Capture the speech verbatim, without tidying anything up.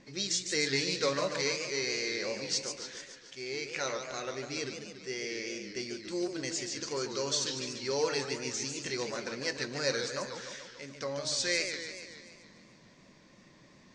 Viste, leído, ¿no? Que, eh, o visto, que, claro, para vivir de, de YouTube necesito como doce millones de visitas. Digo, madre mía, te mueres, ¿no? Entonces...